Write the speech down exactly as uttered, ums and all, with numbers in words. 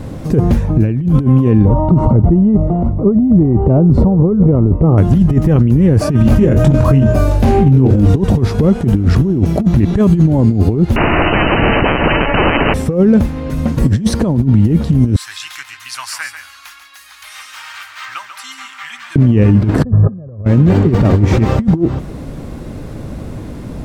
La lune de miel, tout frais payé, Olive et Ethan s'envolent vers le paradis déterminés à s'éviter à tout prix. Ils n'auront d'autre choix que de jouer au couple éperdument amoureux, folle, jusqu'à en oublier qu'il ne s'agit que d'une mise en scène. L'anti-lune de miel de Christina Loren est paru chez Hugo.